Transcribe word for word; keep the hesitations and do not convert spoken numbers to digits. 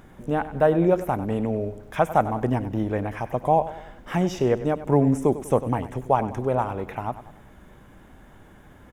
เนี่ยได้เลือกสรรเมนูคัดสรรมาเป็นอย่างดีเลยนะครับแล้วก็ให้เชฟเนี่ยปรุงสุกสดใหม่ทุกวันทุกเวลาเลยครับ